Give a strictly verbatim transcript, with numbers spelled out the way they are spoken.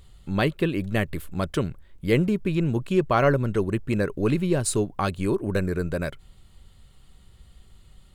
Michael Ignatieff மற்றும் என்டிபியின் முக்கிய பாராளுமன்ற உறுப்பினர் ஒலிவியா சோவ் ஆகியோர் உடனிருந்தனர்.